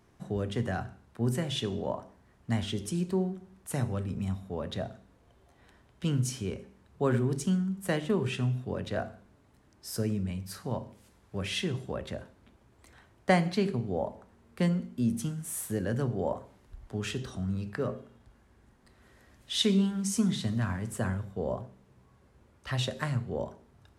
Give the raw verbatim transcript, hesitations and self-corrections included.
活着的不再是我，乃是基督在我里面活着，并且我如今在肉身活着，所以没错，我是活着。但这个我跟已经死了的我不是同一个，是因信神的儿子而活。他是爱我，